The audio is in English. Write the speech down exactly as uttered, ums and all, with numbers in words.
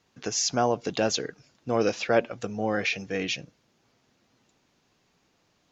the smell of the desert, nor the threat of the Moorish invasion.